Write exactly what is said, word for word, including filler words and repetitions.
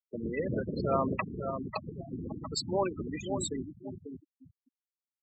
in the air, but um, um, this morning the conditions seem